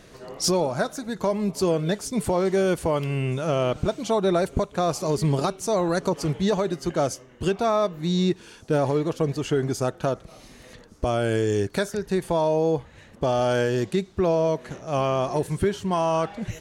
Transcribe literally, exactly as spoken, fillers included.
So, herzlich willkommen zur nächsten Folge von äh, Plattenschau, der Live-Podcast aus dem Ratzer Records und Bier. Heute zu Gast Britta, wie der Holger schon so schön gesagt hat, bei Kessel T V, bei Gigblog, äh, auf dem Fischmarkt